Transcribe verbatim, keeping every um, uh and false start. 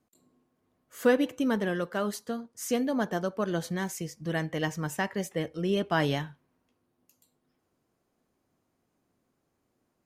Fue víctima del Holocausto, siendo matado por los nazis durante las masacres de Liepāja.